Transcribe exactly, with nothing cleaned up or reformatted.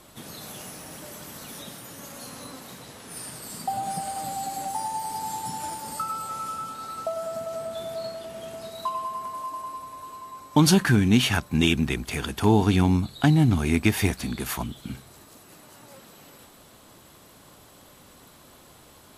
Unser König hat neben dem Territorium eine neue Gefährtin gefunden.